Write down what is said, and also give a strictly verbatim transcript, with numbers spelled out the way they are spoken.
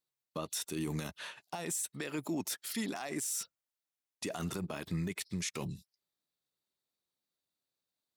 bat der Junge. Eis wäre gut, viel Eis. Die anderen beiden nickten stumm.